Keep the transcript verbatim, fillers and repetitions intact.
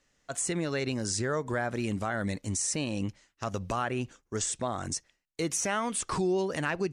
about simulating a zero-gravity environment and seeing how the body responds. It sounds cool, and I would